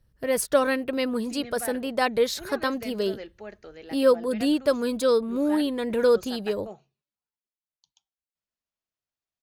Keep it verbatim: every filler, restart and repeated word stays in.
Restaurant में मुंहिंजी पसंदीदा डिश ख़तमु थी वेई। इहो ॿुधी त मुंहिंजो मुंहुं ई नंढिड़ो थी वियो।